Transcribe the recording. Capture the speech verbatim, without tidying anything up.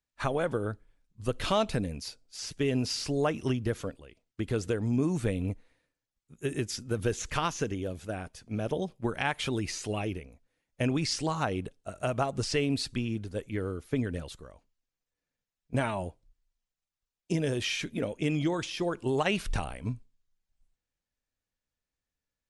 However, the continents spin slightly differently because they're moving. It's the viscosity of that metal. We're actually sliding, and we slide about the same speed that your fingernails grow. Now, in a sh- you know, in your short lifetime,